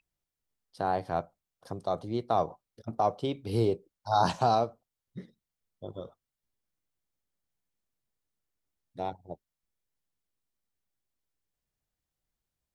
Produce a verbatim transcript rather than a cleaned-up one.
ใช่ครับคำตอบที่พี่ตอบคำตอบที่ผิดครับครับได้ครับ